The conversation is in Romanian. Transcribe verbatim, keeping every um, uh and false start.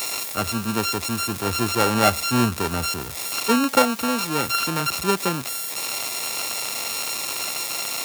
ar fi bine să fiți în prezența unei sfinte natură. În concluzie, stimați prieteni,